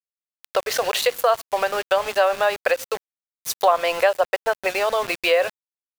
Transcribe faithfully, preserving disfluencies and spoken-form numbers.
To by som určite chcela spomenúť veľmi zaujímavý predstup z Flamenga za pätnásť miliónov libier.